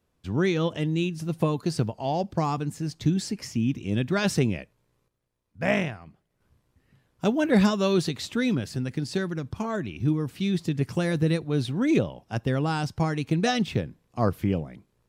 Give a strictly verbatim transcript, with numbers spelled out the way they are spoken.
is real and needs the focus of all provinces to succeed in addressing it. Bam! I wonder how those extremists in the Conservative Party who refused to declare that it was real at their last party convention are feeling.